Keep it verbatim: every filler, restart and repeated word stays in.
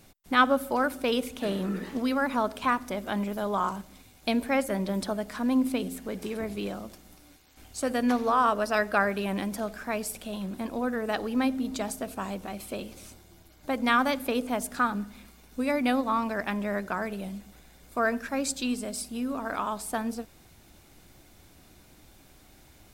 Now before faith came, we were held captive under the law, imprisoned until the coming faith would be revealed. So then the law was our guardian until Christ came, in order that we might be justified by faith. But now that faith has come, we are no longer under a guardian. For in Christ Jesus, you are all sons of